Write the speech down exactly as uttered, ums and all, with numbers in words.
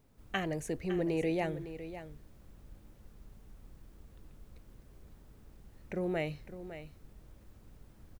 อ่านหนังสือพิมพ์วันนี้หรือยังรู้ไหมรู้ไหม